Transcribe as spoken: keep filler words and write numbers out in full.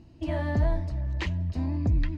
Yeah. Mm.